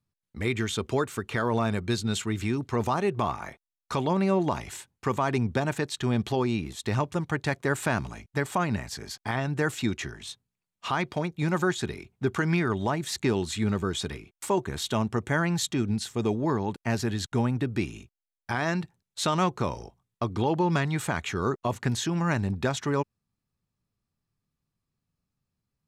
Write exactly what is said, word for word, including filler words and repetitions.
Major support for Carolina Business Review provided by Colonial Life, providing benefits to employees to help them protect their family, their finances, and their futures. High Point University, the premier life skills university, focused on preparing students for the world as it is going to be. And Sunoco, a global manufacturer of consumer and industrial